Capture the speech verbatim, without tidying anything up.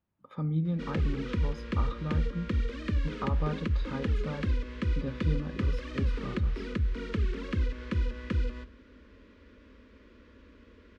familieneigenen Schloss Achleiten und arbeitet Teilzeit in der Firma ihres Großvaters.